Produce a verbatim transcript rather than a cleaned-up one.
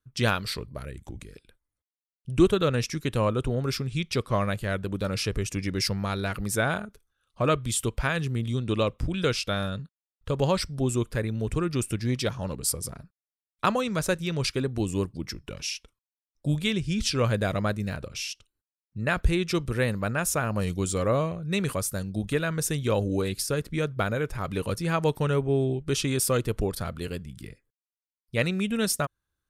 جمع شد برای گوگل. دو تا دانشجو که تا حالا تو عمرشون هیچ جا کار نکرده بودن و شپش تو جیبشون ملق میزد، حالا بیست و پنج میلیون دلار پول داشتن تا باهاش بزرگترین موتور جستجوی جهان رو بسازن. اما این وسط یه مشکل بزرگ وجود داشت. گوگل هیچ راه درآمدی نداشت. نه پیج و برن و نه سرمایه گذارا نمیخواستن گوگل هم مثل یاهو و اکسایت بیاد بنر تبلیغاتی هوا کنه و بشه یه سایت پر تبلیغ دیگه. یعنی میدونستن